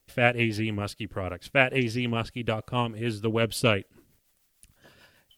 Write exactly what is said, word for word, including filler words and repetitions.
Fat A Z Muskie products. fat a z muskie dot com is the website.